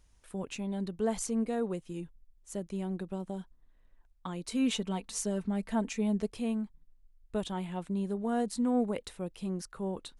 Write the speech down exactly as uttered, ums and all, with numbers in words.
"Fortune and a blessing go with you," said the younger brother. "I too should like to serve my country and the king, but I have neither words nor wit for a king's court."